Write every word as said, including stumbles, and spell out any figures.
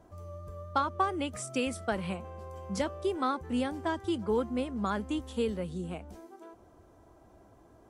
पापा निक स्टेज पर है, जबकि माँ प्रियंका की गोद में मालती खेल रही है।